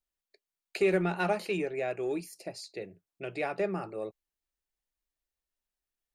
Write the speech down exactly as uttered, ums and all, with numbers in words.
Ceir yma aralleiriad o wyth testun, nodiadau manwl